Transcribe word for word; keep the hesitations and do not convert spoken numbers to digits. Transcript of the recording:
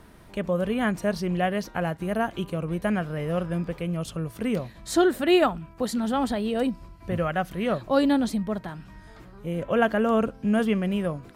que podrían ser similares a la Tierra y que orbitan alrededor de un pequeño sol frío. ¿Sol frío? Pues nos vamos allí hoy. Pero hará frío. Hoy no nos importa. Eh, hola calor, no es bienvenido.